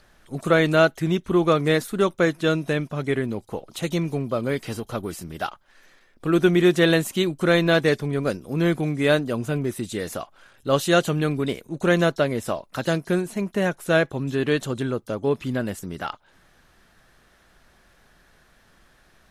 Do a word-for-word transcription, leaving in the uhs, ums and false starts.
우크라이나 드니프로강의 수력발전 댐 파괴를 놓고 책임 공방을 계속하고 있습니다. 볼로디미르 젤렌스키 우크라이나 대통령은 오늘 공개한 영상 메시지에서 러시아 점령군이 우크라이나 땅에서 가장 큰 생태학살 범죄를 저질렀다고 비난했습니다.